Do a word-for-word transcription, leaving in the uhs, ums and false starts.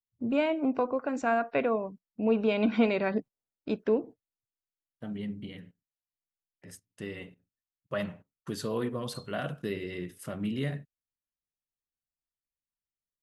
Bien, un poco cansada, pero muy bien en general. ¿Y tú? También bien. Este, bueno, pues hoy vamos a hablar de familia